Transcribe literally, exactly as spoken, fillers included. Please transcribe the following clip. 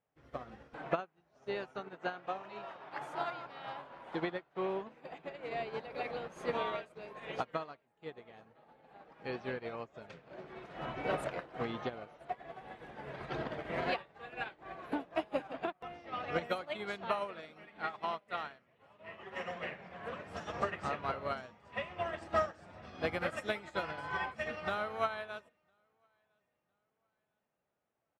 Fun. Bub, did you see us on the Zamboni? I saw you there. Did we look cool? Yeah, you look like little sumo wrestlers. I felt like a kid again. It was really awesome. That's good. Were you jealous? Yeah. We got human bowling at half time. Oh my word. They're going to slingshot him. No way, that's